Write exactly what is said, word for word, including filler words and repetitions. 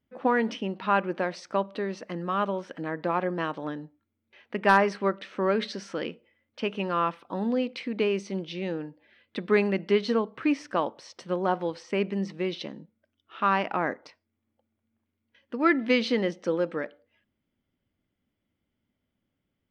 quarantine pod with our sculptors and models and our daughter Madeline. The guys worked ferociously, taking off only two days in June to bring the digital pre-sculpts to the level of Sabin's vision, high art. The word vision is deliberate.